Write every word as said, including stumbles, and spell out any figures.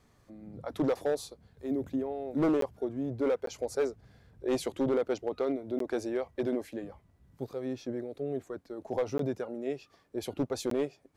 à toute la France et nos clients le meilleur produit de la pêche française et surtout de la pêche bretonne, de nos caseilleurs et de nos fileyeurs. Pour travailler chez Béganton, il faut être courageux, déterminé et surtout passionné.